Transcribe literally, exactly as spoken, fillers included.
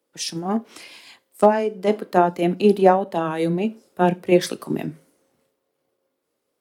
Vai deputātiem ir jautājumi par priekšlikumiem?